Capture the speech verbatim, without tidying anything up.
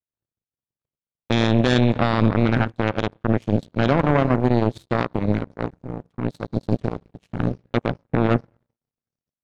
And then um, I'm going to have to edit permissions. And I don't know why my video is stopping after like, twenty seconds into it. Okay, here we go.